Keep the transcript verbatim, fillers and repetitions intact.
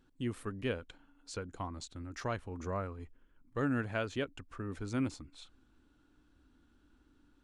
"You forget," said Conniston, a trifle dryly. "Bernard has yet to prove his innocence."